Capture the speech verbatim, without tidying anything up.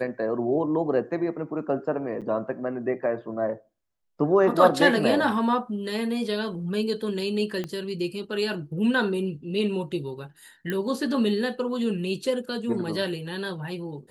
है और वो लोग रहते भी अपने पूरे कल्चर में, जहां तक मैंने देखा है सुना है। तो वो हाँ, एक तो बार अच्छा देखना लगे ना, है। हम आप नए नए जगह घूमेंगे तो नई नई कल्चर भी देखें, पर यार घूमना मेन मेन मोटिव होगा। लोगों से तो मिलना है, पर वो जो नेचर का जो बिल्कुल। मजा लेना है ना भाई, वो